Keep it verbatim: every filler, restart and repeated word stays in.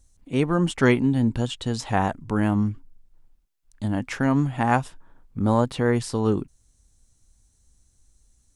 Abram straightened and touched his hat brim in a trim half-military salute.